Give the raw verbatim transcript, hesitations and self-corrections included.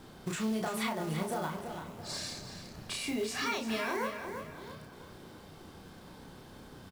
补出那道菜的名字了。取菜名儿。